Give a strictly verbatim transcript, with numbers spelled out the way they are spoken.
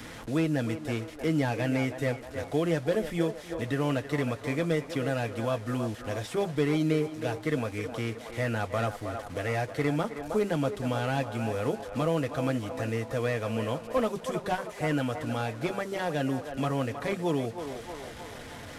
wina miti inyaganite na kuria berefio ni ndirona kirima kigemetio na rangi wa blue na gacombereine ga kirima giki hena barafu mbere ya kirima kwina matu ma rangi mweru maroneka manyitanite wega muno ona gutuika hena matu mangi manyaganu maroneka iguru